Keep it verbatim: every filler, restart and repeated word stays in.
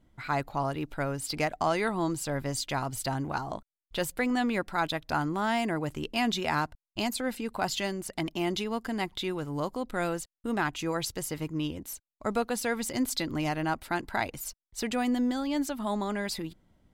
high-quality pros to get all your home service jobs done well. Just bring them your project online or with the Angie app, answer a few questions, and Angie will connect you with local pros who match your specific needs. Or book a service instantly at an upfront price. So join the millions of homeowners who